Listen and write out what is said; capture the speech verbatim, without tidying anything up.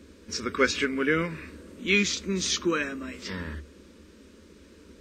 Answer the question, will you? Euston Square, mate. Mm.